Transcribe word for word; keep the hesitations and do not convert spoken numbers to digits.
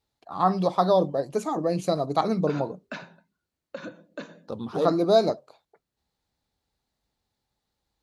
عنده حاجة وأرب تسعة وأربعين سنة بيتعلّم برمجة. طب ما حلو. وخلّي بالك